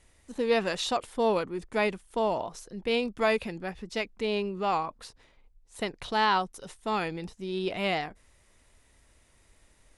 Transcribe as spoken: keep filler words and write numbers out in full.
The river shot forward with greater force, and being broken by projecting rocks, sent clouds of foam into the air.